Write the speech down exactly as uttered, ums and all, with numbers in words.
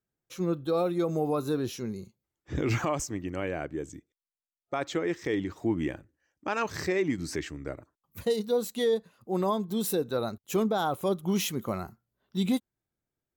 رو دار یا مواظبشونی؟ راست میگین آقای عبیضی، بچهای خیلی خوبی هن. منم خیلی دوستشون دارم. پیداست که اونا هم دوستت دارن چون به حرفات گوش میکنن. دیگه